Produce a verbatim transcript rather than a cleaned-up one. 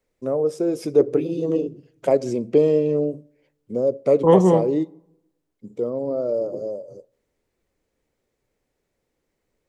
Não, você se deprime, cai desempenho, né? Pede para Uhum. sair. Então, é,